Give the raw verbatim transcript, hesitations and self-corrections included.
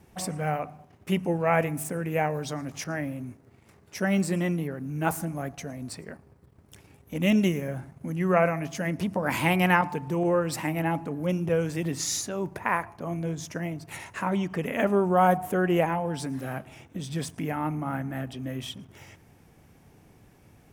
It's about people riding thirty hours on a train. Trains in India are nothing like trains here. In India, when you ride on a train, people are hanging out the doors, hanging out the windows. It is so packed on those trains. How you could ever ride thirty hours in that is just beyond my imagination.